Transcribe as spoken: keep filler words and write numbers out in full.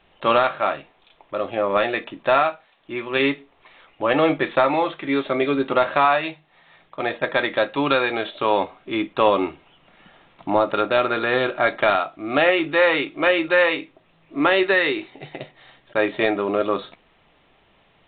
Torah Chai. Baruch Haba en la Kitá, Ivrit. Bueno, empezamos, queridos amigos de Torah Chai, con esta caricatura de nuestro Itón. Vamos a tratar de leer acá. Mayday, Mayday, Mayday. Está diciendo uno de los